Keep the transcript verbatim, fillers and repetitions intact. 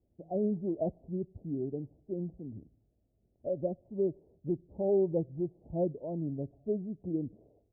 The angel actually appeared and strengthened him. Uh, that's the, the toll that this had on him, that physically and